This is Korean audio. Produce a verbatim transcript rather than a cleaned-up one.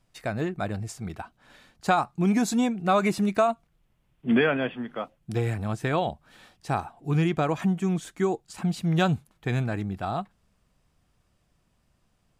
시간을 마련했습니다. 자, 문 교수님 나와 계십니까? 네, 안녕하십니까? 네, 안녕하세요. 자, 오늘이 바로 한중수교 삼십 년 되는 날입니다.